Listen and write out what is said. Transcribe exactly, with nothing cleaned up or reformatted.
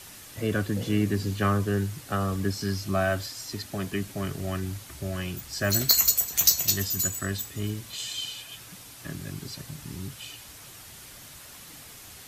Hey Doctor G, this is Jonathan. Um, this is Labs six point three point one point seven, and this is the first page, and then the second page.